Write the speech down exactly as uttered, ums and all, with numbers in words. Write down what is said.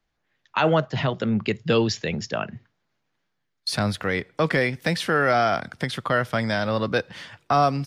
I want to help them get those things done. Sounds great. Okay, thanks for uh, thanks for clarifying that a little bit. Um,